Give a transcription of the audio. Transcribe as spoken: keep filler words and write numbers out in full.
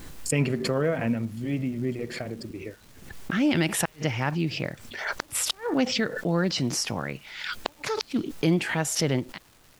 Thank you, Victoria, and I'm really, really excited to be here. I am excited to have you here. Let's start with your origin story. What got you interested in